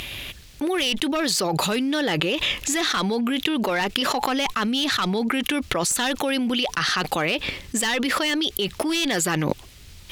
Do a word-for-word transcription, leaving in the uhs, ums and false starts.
মোৰ এইটো বৰ জঘন্য লাগে যে সামগ্ৰীটোৰ গৰাকীসকলে আমি এই সামগ্ৰীটোৰ প্ৰচাৰ কৰিম বুলি আশা কৰে যাৰ বিষয়ে আমি একোৱেই নাজানো